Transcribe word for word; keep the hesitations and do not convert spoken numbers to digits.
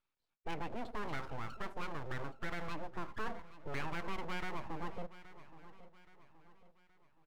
Desde Houston, la ciudad espacial, nos vamos para México con Mayra Vergara desde Washington.